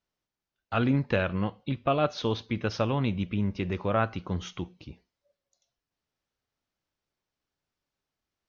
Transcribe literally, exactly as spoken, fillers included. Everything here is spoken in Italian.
All'interno il palazzo ospita saloni dipinti e decorati con stucchi.